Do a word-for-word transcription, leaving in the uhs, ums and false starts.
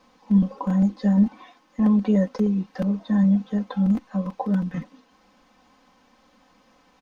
kumurwanya cyane yaramubwiye ati “Ibitabo byanyu byatumye abakurambere